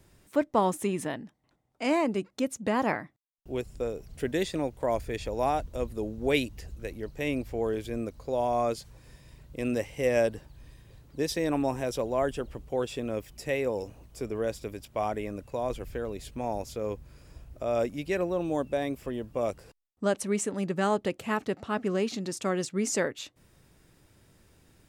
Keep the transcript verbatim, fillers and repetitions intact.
football season. And it gets better. With the traditional crawfish, a lot of the weight that you're paying for is in the claws, in the head. This animal has a larger proportion of tail to the rest of its body, and the claws are fairly small, so uh, you get a little more bang for your buck. Lutz recently developed a captive population to start his research.